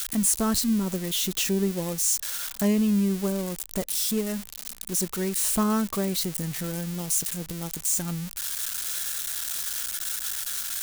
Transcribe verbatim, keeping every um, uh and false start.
And Spartan mother as she truly was, I only knew well that here was a grief far greater than her own loss of her beloved son.